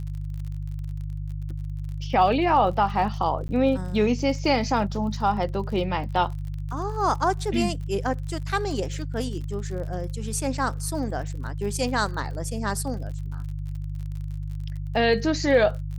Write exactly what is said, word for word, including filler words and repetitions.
调料倒还好，因为有一嗯。些线上中超还都可以买到。哦，哦，这边也呃，就他们也是可以就是呃，就是线上送的是吗？就是线上买了线下送的是吗？呃，就是